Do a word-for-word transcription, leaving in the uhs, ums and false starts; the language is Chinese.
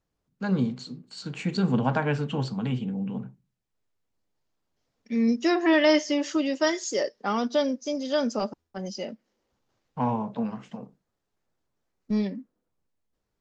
那你是是去政府的话，大概是做什么类型的工作呢？嗯，就是类似于数据分析，然后政经济政策分析。哦，懂了懂了。嗯。